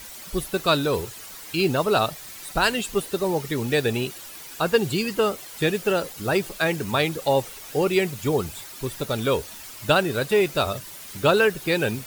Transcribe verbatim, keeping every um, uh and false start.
పుస్తకాల్లో ఈ నవల స్పానిష్ పుస్తకం ఒకటి ఉండేదని, అతని జీవిత చరిత్ర life and mind of orient Jones పుస్తకంలో దాని రచయిత గలర్డ్ కెనన్